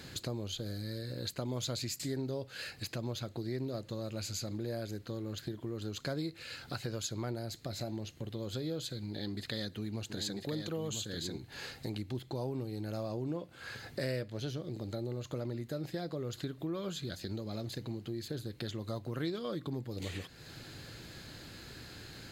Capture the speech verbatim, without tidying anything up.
Estamos, eh, estamos asistiendo, estamos acudiendo a todas las asambleas de todos los círculos de Euskadi. Hace dos semanas pasamos por todos ellos. En, en Vizcaya tuvimos tres en encuentros, tuvimos tres. En, en Guipúzcoa uno y en Araba uno. Eh, pues eso, encontrándonos con la militancia, con los círculos y haciendo balance, como tú dices, de qué es lo que ha ocurrido y cómo podemos mejorar.